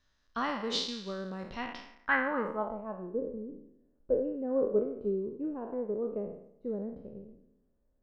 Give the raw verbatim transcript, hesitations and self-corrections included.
I wish you were my pet. I always love to have you with me, but you know it wouldn't do. You have your little guests to entertain.